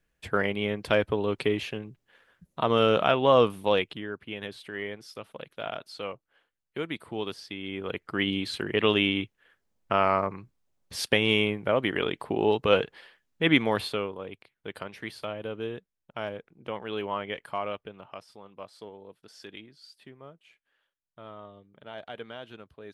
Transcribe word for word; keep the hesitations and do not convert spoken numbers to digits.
Mediterranean type of location. I'm a I love like European history and stuff like that. So it would be cool to see like Greece or Italy, um, Spain. That would be really cool, but maybe more so like the countryside of it. I don't really want to get caught up in the hustle and bustle of the cities too much. Um, and I, I'd imagine a place